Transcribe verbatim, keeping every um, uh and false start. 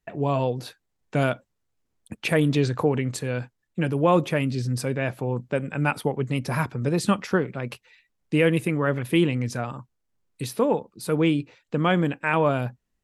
world that changes according to, you know, the world changes, and so therefore then and that's what would need to happen. But it's not true. Like the only thing we're ever feeling is our is thought. So we the moment our